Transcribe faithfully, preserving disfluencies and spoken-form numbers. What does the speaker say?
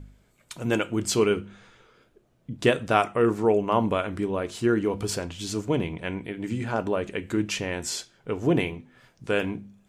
And then it would sort of get that overall number and be like, here are your percentages of winning. And if you had like a good chance of winning, then